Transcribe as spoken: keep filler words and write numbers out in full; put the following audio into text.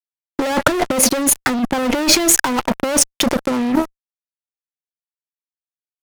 Local residents and politicians are opposed to the plan.